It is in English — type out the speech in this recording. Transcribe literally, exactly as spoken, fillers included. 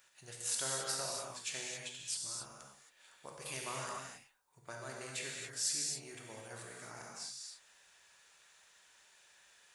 And if the star itself was changed and smiled, what became I, who by my nature were exceeding mutable in every guise?